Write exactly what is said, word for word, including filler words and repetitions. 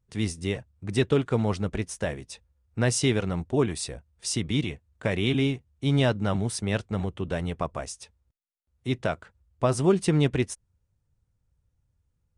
везде, где только можно представить. На Северном полюсе, в Сибири, Карелии, и ни одному смертному туда не попасть. Итак, позвольте мне представить.